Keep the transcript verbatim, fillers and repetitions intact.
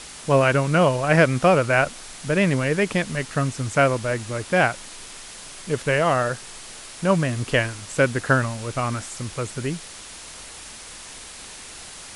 Well, I don't know. I hadn't thought of that. But anyway, they can't make trunks and saddlebags like that. If they are, no man can, said the colonel with honest simplicity.